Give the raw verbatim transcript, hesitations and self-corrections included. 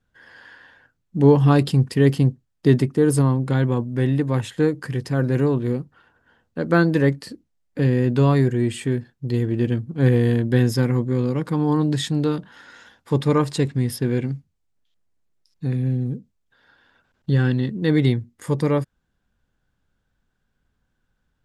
Bu hiking, trekking dedikleri zaman galiba belli başlı kriterleri oluyor. E, ben direkt e, doğa yürüyüşü diyebilirim e, benzer hobi olarak, ama onun dışında fotoğraf çekmeyi severim. E, Yani ne bileyim, fotoğraf